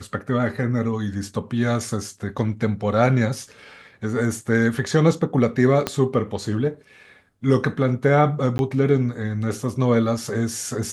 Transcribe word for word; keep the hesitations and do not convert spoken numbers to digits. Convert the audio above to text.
perspectiva de género y distopías este, contemporáneas. Es- Este, ficción especulativa súper posible. Lo que plantea eh, Butler en, en estas novelas es,